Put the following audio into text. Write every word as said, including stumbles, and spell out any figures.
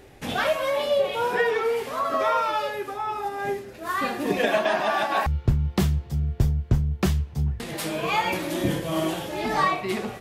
Bye, honey. Bye. Bye. Bye. Bye. Bye.